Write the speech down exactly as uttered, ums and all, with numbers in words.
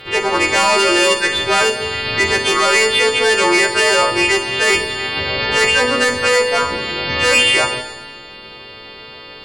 Comunicados de salud sexual dice su radio siempre noviembre de dos mil dieciséis. Esta es una empresa Seisha.